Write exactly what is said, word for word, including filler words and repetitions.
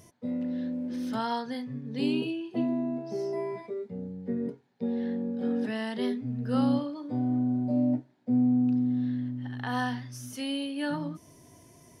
Fallen leaves of red and gold, I see your